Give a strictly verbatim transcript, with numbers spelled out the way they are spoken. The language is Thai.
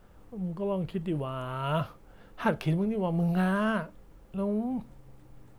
มึงก็ลองคิดดิวะหัดคิดมึงดิวะมึงอ่ะแล้ว